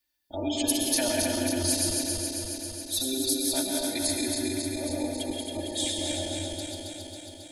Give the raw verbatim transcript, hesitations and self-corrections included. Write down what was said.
I was just telling him this. So it's